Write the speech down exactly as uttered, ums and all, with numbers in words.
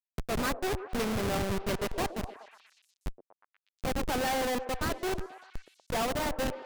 tomate bienvenido en el tomate. Hemos hablado del tomate y ahora de